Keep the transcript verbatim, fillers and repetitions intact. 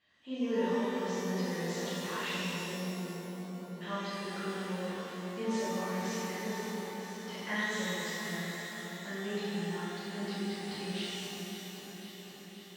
He knew it all from Cilinter had such a passion for women. How to be good for them, insofar as he could. To answer his friends, and lead them not into temptation.